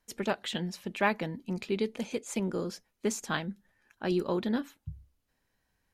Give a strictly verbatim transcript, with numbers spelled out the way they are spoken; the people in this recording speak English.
His productions for Dragon included the hit singles This Time, Are You Old Enough?